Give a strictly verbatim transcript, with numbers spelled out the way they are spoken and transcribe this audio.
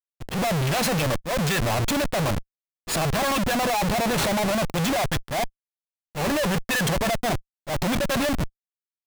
ଥିବା ନିରାଶଜନକ ଯେ ରାଜନେତାମାନେ ସାଧାରଣ ଜ୍ଞାନର ଆଧାରରେ ସମାଧାନ ଖୋଜିବା ଅପେକ୍ଷା ଦଳୀୟ ଭିତ୍ତିରେ ଝଗଡ଼ାକୁ ପ୍ରାଥମିକତା ଦିଅନ୍ତି।